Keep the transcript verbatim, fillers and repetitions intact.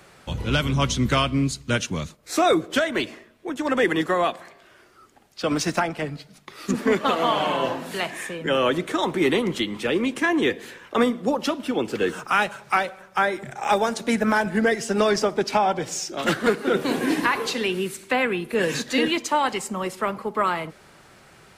eleven Hodgson Gardens, Letchworth. So, Jamie, what do you want to be when you grow up? Somerset Tank Engine. Oh, bless him. Oh, you can't be an engine, Jamie, can you? I mean, what job do you want to do? I, I, I, I want to be the man who makes the noise of the TARDIS. Actually, he's very good. Do your TARDIS noise for Uncle Brian.